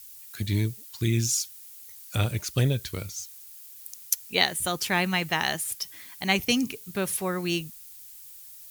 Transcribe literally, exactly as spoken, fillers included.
Could you please uh, explain it to us? Yes, I'll try my best. And I think before we